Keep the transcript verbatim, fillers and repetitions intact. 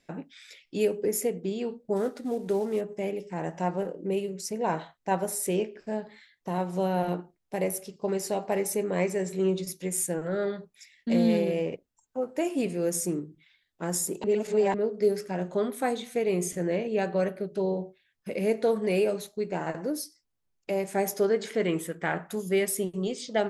E eu percebi o quanto mudou minha pele, cara. Tava meio, sei lá, tava seca, tava. Parece que começou a aparecer mais as linhas de expressão. Hum, É, foi terrível, assim. Assim, ele foi, ah, meu Deus, cara, como faz diferença, né? E agora que eu tô, retornei aos cuidados, é, faz toda a diferença, tá? Tu vê, assim, nitidamente